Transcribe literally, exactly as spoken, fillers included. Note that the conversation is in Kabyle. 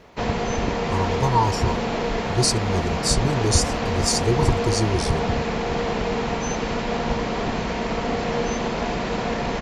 Remḍan Ɛacur, d aselmad n tesnilest di tesdawit n Tizi Uzzu.